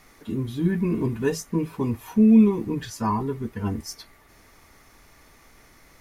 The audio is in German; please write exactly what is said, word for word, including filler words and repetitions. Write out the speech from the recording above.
Im Süden und Westen von Fuhne und Saale begrenzt.